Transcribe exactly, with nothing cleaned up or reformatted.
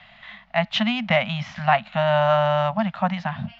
actually there is like uh what do you call this ah